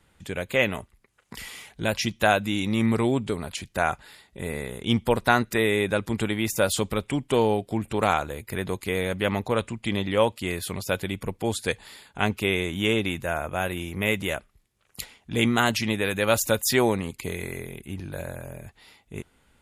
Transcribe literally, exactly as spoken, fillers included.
iracheno. La città di Nimrud, una città eh, importante dal punto di vista soprattutto culturale, credo che abbiamo ancora tutti negli occhi e sono state riproposte anche ieri da vari media le immagini delle devastazioni che il, eh,